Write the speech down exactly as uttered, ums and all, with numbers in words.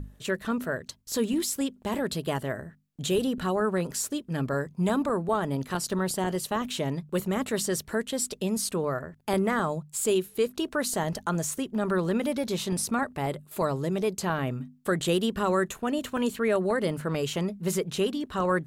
your comfort, so you sleep better together. J D Power ranks Sleep Number number one in customer satisfaction with mattresses purchased in-store. And now, save fifty percent on the Sleep Number Limited Edition Smart Bed for a limited time. For J D Power twenty twenty-three award information, visit j d power